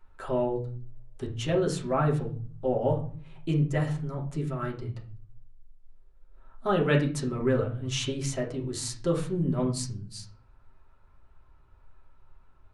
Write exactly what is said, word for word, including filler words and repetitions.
called The Jealous Rival, or In Death Not Divided. I read it to Marilla and she said it was stuff and nonsense.